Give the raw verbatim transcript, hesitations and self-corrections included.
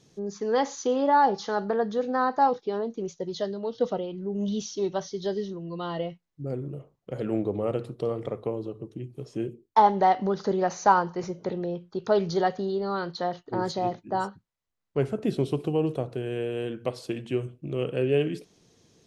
Mm, Se non è sera e c'è una bella giornata, ultimamente mi sta piacendo molto fare lunghissime passeggiate sul lungomare. Bello. È lungomare è tutta un'altra cosa, capito? Sì. Eh beh, molto rilassante se permetti. Poi il gelatino, a una cer- a Sì, una sì, sì, sì. certa. Ma infatti sono sottovalutate il passeggio. No, hai hai visto?